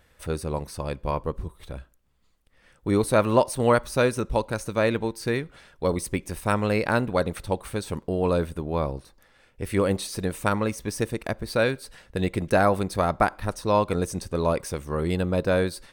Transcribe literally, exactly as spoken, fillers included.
alongside Barbara Puchter. We also have lots more episodes of the podcast available too, where we speak to family and wedding photographers from all over the world. If you're interested in family-specific episodes, then you can delve into our back catalogue and listen to the likes of Rowena Meadows,